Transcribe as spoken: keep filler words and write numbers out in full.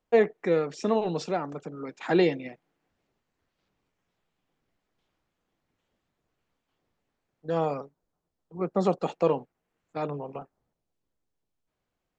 رايك في السينما المصريه عامه دلوقتي حاليا يعني؟ ده وجهه نظر تحترم فعلا والله.